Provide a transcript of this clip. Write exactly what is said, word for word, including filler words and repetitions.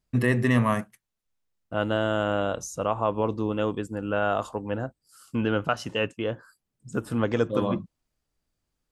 انت ايه الدنيا معاك؟ انا الصراحه برضو ناوي باذن الله اخرج منها. اللي ما ينفعش يتقعد فيها، بالذات في المجال الطبي. طبعا.